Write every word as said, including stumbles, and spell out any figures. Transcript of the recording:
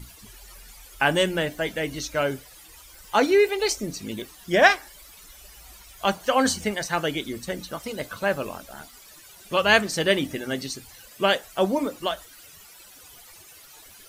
And then they, they, they just go, are you even listening to me? Go, yeah? I honestly think that's how they get your attention. I think they're clever like that. Like, they haven't said anything and they just... Like, a woman... Like,